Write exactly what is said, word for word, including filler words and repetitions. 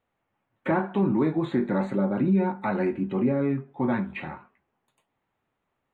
Kato luego se trasladaría a la editorial Kōdansha.